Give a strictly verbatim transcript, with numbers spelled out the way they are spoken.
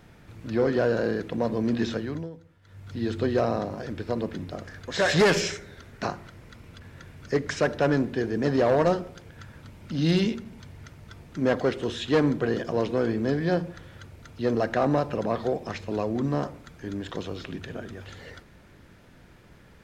Yo ya he tomado mi desayuno y estoy ya empezando a pintar. O sea, siesta. Exactamente de media hora y me acuesto siempre a las nueve y media y en la cama trabajo hasta la una en mis cosas literarias.